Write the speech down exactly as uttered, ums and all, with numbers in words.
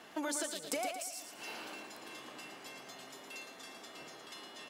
We're such dicks.